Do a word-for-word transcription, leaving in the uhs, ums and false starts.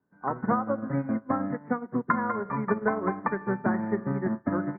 I'll probably eat lunch at Kung Fu Palace, even though it's Christmas, I should eat a turkey